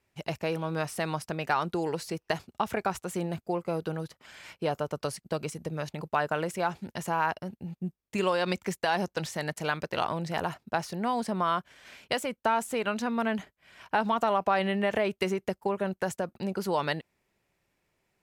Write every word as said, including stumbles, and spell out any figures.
ehkä ilman myös semmoista, mikä on tullut sitten Afrikasta sinne kulkeutunut ja tota, tos, toki sitten myös niin kuin paikallisia säätiloja, mitkä sitten on aiheuttanut sen, että se lämpötila on siellä päässyt nousemaan. Ja sitten taas siinä on semmoinen matalapaininen reitti sitten kulkenut tästä niin kuin Suomen